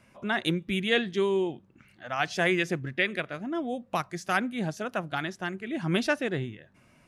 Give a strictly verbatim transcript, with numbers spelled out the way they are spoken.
अपना इम्पीरियल जो राजशाही जैसे ब्रिटेन करता था ना, वो पाकिस्तान की हसरत अफगानिस्तान के लिए हमेशा से रही है।